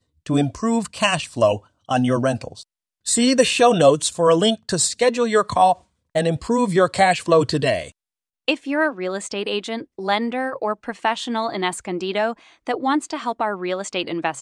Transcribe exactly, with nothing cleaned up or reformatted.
to improve cash flow on your rentals. See the show notes for a link to schedule your call and improve your cash flow today. If you're a real estate agent, lender, or professional in Escondido that wants to help our real estate investors